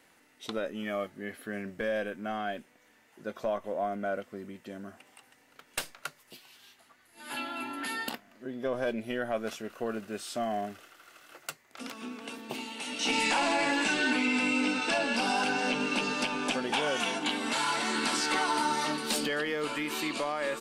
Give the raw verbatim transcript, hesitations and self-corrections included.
so that, you know, if, if you're in bed at night, the clock will automatically be dimmer. We can go ahead and hear how this recorded this song. Pretty good. Stereo D C bias.